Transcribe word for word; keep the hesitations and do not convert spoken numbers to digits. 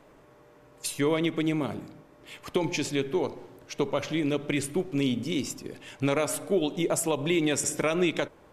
Все они понимали, в том числе то, что пошли на преступные действия, на раскол и ослабление страны как